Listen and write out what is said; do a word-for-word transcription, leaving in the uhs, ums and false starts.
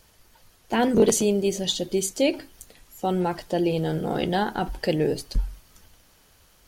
Dann wurde sie in dieser Statistik von Magdalena Neuner abgelöst.